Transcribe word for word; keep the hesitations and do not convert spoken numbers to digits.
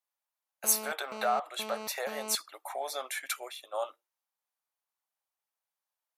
Es wird im Darm durch Bakterien zu Glucose und Hydrochinon.